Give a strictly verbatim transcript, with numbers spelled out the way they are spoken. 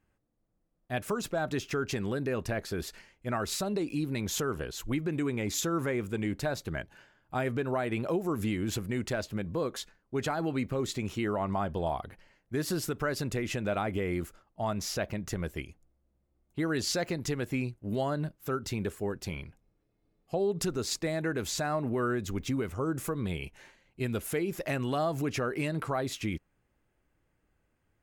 At First Baptist Church in Lindale, Texas, in our Sunday evening service, we've been doing a survey of the New Testament. I have been writing overviews of New Testament books, which I will be posting here on my blog. This is the presentation that I gave on Second Timothy. Here is Second Timothy one, thirteen to fourteen. Hold to the standard of sound words which you have heard from me, in the faith and love which are in Christ Jesus.